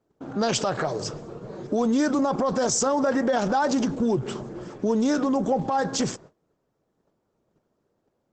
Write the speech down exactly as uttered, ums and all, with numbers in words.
nesta causa, unido na proteção da liberdade de culto, unido no combate